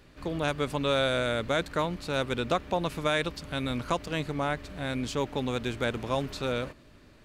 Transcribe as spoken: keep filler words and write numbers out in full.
Konden hebben van de buitenkant hebben de dakpannen verwijderd en een gat erin gemaakt. En zo konden we dus bij de brand uh,